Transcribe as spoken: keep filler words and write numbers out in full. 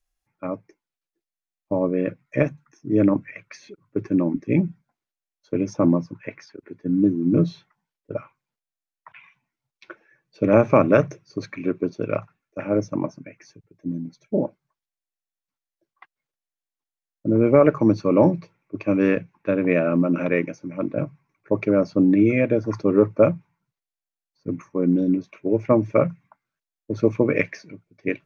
att har vi ett genom x uppe till någonting så är det samma som x uppe till minus det där. Så i det här fallet så skulle det betyda att det här är samma som x uppe till minus två. Och när vi väl har kommit så långt då kan vi derivera med den här regeln som vi hade. Plockar vi alltså ner det som står uppe så får vi minus två framför och så får vi x uppe till